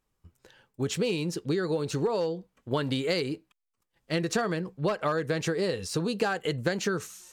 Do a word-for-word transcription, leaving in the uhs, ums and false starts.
which means we are going to roll one d eight and determine what our adventure is. So we got adventure